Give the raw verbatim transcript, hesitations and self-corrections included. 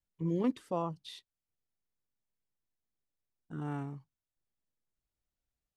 Muito forte. Ah,